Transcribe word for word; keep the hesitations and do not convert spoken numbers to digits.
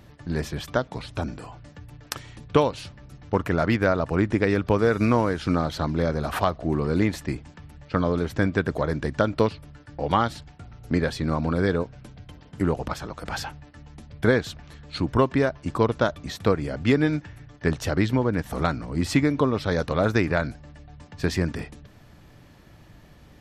les está costando. Dos, porque la vida, la política y el poder no es una asamblea de la Facul o del Insti. Son adolescentes de cuarenta y tantos o más, mira si no a Monedero, y luego pasa lo que pasa. Tres, su propia y corta historia. Vienen del chavismo venezolano y siguen con los ayatolás de Irán. Se siente.